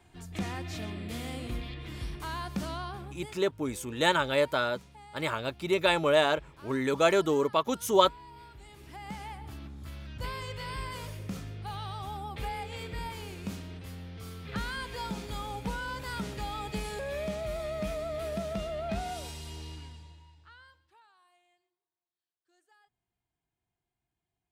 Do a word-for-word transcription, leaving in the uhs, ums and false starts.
इतले पयसुल्ल्यान हांगा येतात आनी हांगा कितें काय म्हळ्यार व्हडल्यो गाडयो दवरपाकूच सुवात.